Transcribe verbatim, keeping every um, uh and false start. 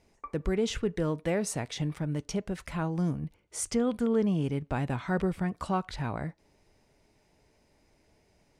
The British would build their section from the tip of Kowloon, still delineated by the harborfront clock tower,